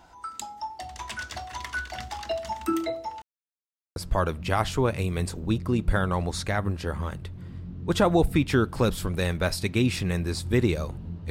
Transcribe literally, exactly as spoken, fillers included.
As part of Joshua Amon's weekly paranormal scavenger hunt, which I will feature clips from the investigation in this video,